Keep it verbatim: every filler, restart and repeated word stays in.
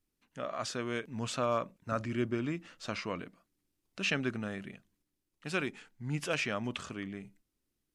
ასევე მოსანადირებელი საშუალება და შემდეგნაირია. ეს არის მიწაში ამოთხრილი